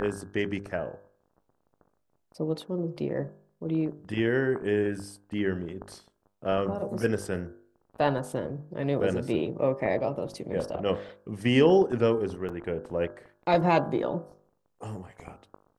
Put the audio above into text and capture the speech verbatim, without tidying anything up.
is baby cow. So which one is deer? What do you... Deer is deer meat. Um, venison. Venison. I knew it was venison. a V. Okay, I got those two mixed yeah, up. No, veal though is really good. Like I've had veal. Oh my God.